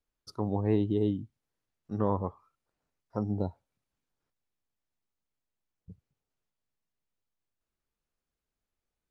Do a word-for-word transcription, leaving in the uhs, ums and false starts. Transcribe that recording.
Es como, hey, hey, no, anda.